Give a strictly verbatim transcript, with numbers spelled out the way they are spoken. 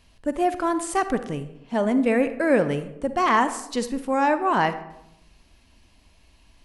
But they have gone separately, Helen very early, the Basts just before I arrived.